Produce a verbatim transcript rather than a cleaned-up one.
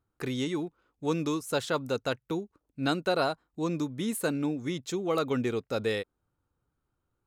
ಕ್ರಿಯೆಯು ಒಂದು ಸಶಬ್ದ ತಟ್ಟು ನಂತರ ಒಂದು ಬೀಸನ್ನು ವೀಚು ಒಳಗೊಂಡಿರುತ್ತದೆ.